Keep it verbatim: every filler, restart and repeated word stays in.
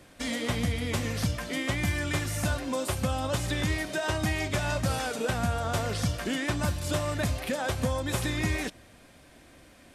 Ili samo spavaš s tim, da li ga varaš, ili na to nekad pomisliš.